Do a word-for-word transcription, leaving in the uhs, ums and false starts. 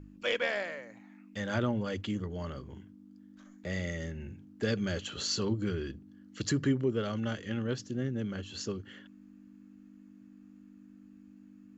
baby. And I don't like either one of them. And that match was so good. For two people that I'm not interested in, that match was so